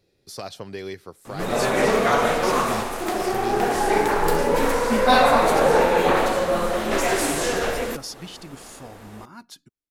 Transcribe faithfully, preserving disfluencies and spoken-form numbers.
slash Film Daily for Friday. Das richtige Format